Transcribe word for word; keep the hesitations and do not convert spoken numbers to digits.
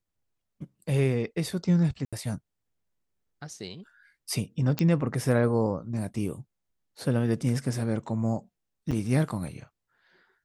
Eh, eso tiene una explicación. ¿Ah, sí? Sí, y no tiene por qué ser algo negativo. Solamente tienes que saber cómo lidiar con ello.